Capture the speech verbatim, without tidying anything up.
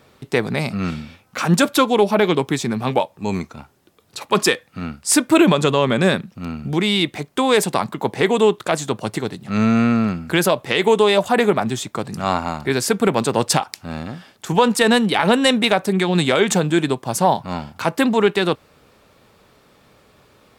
때문에 음. 간접적으로 화력을 높일 수 있는 방법. 뭡니까? 첫 번째, 음. 스프를 먼저 넣으면은 음. 물이 백 도에서도 안 끓고 백오 도까지도 버티거든요. 음. 그래서 백오 도의 화력을 만들 수 있거든요. 아하. 그래서 스프를 먼저 넣자. 네. 두 번째는 양은 냄비 같은 경우는 열 전도율이 높아서 어. 같은 불을 때도